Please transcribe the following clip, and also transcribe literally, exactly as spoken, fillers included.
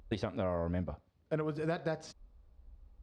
something that I remember. And it was that that's